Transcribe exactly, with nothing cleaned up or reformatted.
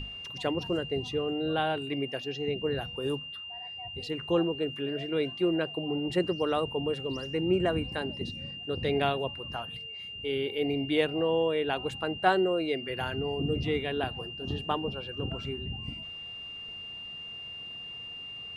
Escuchamos con atención las limitaciones que tienen con el acueducto. Es el colmo que en pleno siglo veintiuno, como un centro poblado como ese, con más de mil habitantes, no tenga agua potable. Eh, en invierno el agua es pantano y en verano no llega el agua, entonces vamos a hacer lo posible.